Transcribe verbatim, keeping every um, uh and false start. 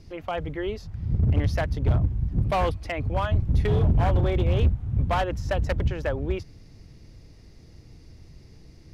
eighty-five degrees, and you're set to go. Follows tank one, two, all the way to eight by the set temperatures that we